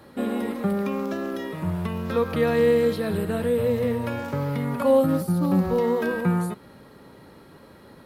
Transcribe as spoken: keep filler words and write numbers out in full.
Lo que a ella le daré con su voz.